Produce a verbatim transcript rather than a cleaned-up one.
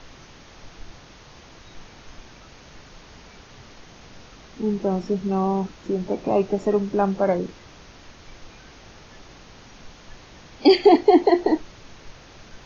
Entonces no, siento que hay que hacer un plan para ir.